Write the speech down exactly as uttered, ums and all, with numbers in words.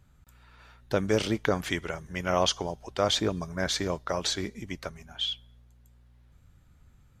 També és rica en fibra, minerals com el potassi, el magnesi, el calci i vitamines.